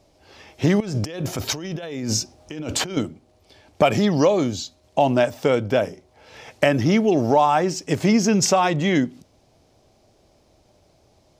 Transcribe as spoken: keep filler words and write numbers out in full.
He was dead for three days in a tomb, but he rose on that third day. And he will rise. If he's inside you,